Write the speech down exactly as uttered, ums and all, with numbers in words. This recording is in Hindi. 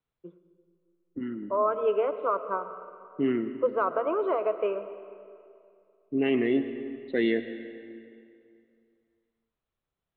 हम्म। और ये गया चौथा। हम्म। कुछ ज्यादा नहीं हो जाएगा तेल? नहीं नहीं, सही है।